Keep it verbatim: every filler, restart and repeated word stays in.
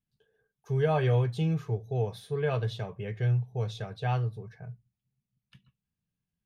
主要由金属或塑料的小别针或小夹子组成。